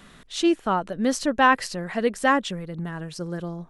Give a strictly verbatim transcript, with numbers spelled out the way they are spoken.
She thought that Mister Baxter had exaggerated matters a little.